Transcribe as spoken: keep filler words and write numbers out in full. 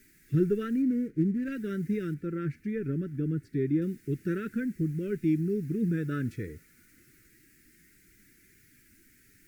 હલ્દવાનીનું ઇન્દિરા ગાંધી આંતરરાષ્ટ્રીય રમતગમત stadium Uttarakhand football ટીમનું ગૃહ મેદાન છે.